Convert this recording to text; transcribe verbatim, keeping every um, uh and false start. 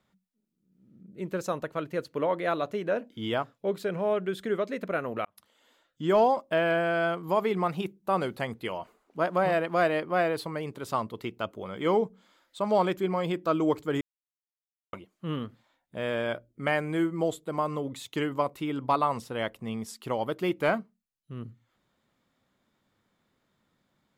intressanta kvalitetsbolag i alla tider. Ja. Och sen har du skruvat lite på den, Ola. Ja, eh, vad vill man hitta nu, tänkte jag. Vad, vad, är det, vad, är det, vad är det som är intressant att titta på nu? Jo, som vanligt vill man ju hitta lågt värderade. Mm. Eh, men nu måste man nog skruva till balansräkningskravet lite. Mm.